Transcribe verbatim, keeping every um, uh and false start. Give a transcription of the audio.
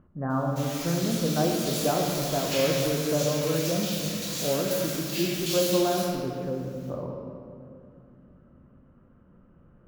Now in this tournament, the knight is doubting if that lord will set over against him, or he could choose to break a lance with his chosen foe.